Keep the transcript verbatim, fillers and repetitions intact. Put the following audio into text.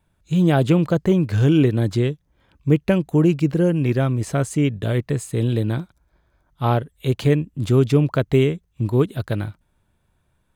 ᱤᱧ ᱟᱸᱡᱚᱢ ᱠᱟᱛᱮᱧ ᱜᱷᱟᱹᱞ ᱞᱮᱱᱟ ᱡᱮ ᱢᱤᱫᱴᱟᱝ ᱠᱩᱲᱤ ᱜᱤᱫᱽᱨᱟᱹ ᱱᱤᱨᱟᱢᱤᱥᱟᱥᱤ ᱰᱟᱭᱮᱴᱮ ᱥᱮᱱ ᱞᱮᱱᱟ ᱟᱨ ᱮᱠᱷᱮᱱ ᱡᱚ ᱡᱚᱢ ᱠᱟᱛᱮᱭ ᱜᱚᱡ ᱟᱠᱟᱱᱟ ᱾